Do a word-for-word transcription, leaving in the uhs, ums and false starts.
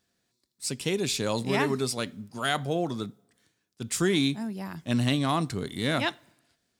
cicada shells where yeah. they would just like grab hold of the, the tree oh, yeah. and hang on to it. Yeah. Yep.